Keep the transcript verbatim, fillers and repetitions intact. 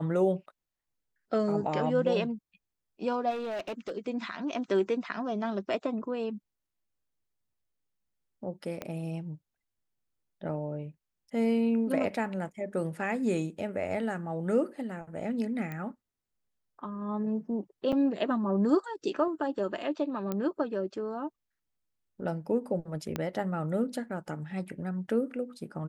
luôn. Ồm Ừ, kiểu ồm vô đây luôn. em vô đây à, em tự tin thẳng, em tự tin thẳng về năng lực vẽ tranh của em. Ok em. Rồi. Thế Nhưng mà vẽ tranh là theo trường phái gì? Em vẽ là màu nước hay là vẽ như thế nào? ờm, em vẽ bằng màu nước á, chị có bao giờ vẽ tranh bằng màu nước bao giờ chưa? Lần cuối cùng mà chị vẽ tranh màu nước chắc là tầm hai chục năm trước lúc chị còn